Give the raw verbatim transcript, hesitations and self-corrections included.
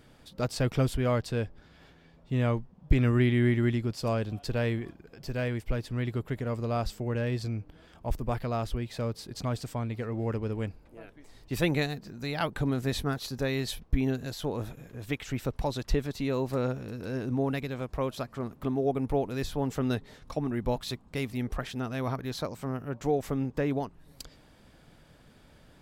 That's how close we are to, you know, being a really, really, really good side. And today, today we've played some really good cricket over the last four days and off the back of last week. So it's it's nice to finally get rewarded with a win. Yeah. Do you think uh, the outcome of this match today has been a, a sort of a victory for positivity over a, a more negative approach that Glamorgan brought to this one from the commentary box? It gave the impression that they were happy to settle for a, a draw from day one.